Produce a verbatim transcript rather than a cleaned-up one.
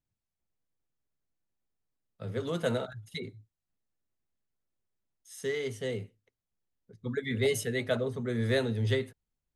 A Veluta, não. Sim, sei, sei. Sobrevivência ali, cada um sobrevivendo de um jeito.